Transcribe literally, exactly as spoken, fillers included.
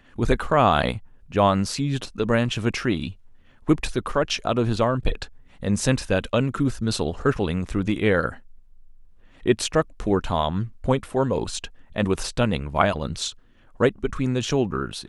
With a cry, John seized the branch of a tree, whipped the crutch out of his armpit, and sent that uncouth missile hurtling through the air. It struck poor Tom, point foremost, and with stunning violence, right between the shoulders